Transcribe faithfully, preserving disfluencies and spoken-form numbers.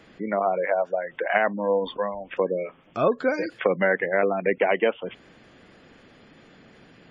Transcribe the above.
You know how they have like the Admiral's room for the okay for American Airlines. They got, I guess, a